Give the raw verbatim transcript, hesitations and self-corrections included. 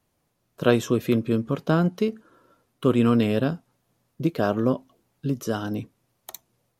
Tra i suoi film più importanti: "Torino Nera" di Carlo Lizzani.